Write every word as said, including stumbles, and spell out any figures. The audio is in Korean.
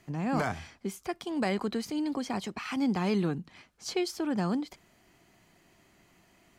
네. 스타킹 말고도 쓰이는 곳이 아주 많은 나일론, 실소로 나온